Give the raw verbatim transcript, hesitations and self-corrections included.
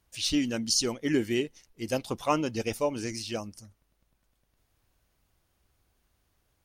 afficher une ambition élevée et d'entreprendre des réformes exigeantes.